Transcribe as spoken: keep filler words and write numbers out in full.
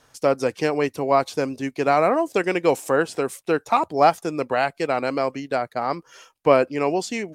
studs. I can't wait to watch them duke it out. I don't know if they're going to go first. They're they're top left in the bracket on M L B dot com, but you know we'll see